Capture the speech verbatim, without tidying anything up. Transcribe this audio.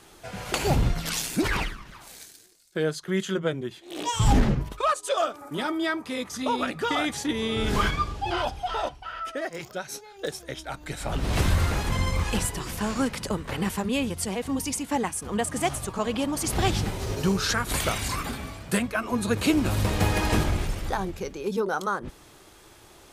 Der ist quietschlebendig. Was zur? Miam, miam, Keksi. Oh mein Gott. Keksi. Okay, das ist echt abgefahren. Ist doch verrückt. Um einer Familie zu helfen, muss ich sie verlassen. Um das Gesetz zu korrigieren, muss ich es brechen. Du schaffst das. Denk an unsere Kinder. Danke dir, junger Mann.